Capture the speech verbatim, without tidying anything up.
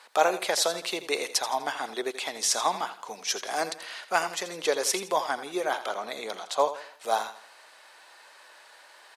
برای کسانی که به اتهام حمله به کنیسه ها محکوم شدند و همچنین جلسه‌ای با همه رهبران ایالت‌ها و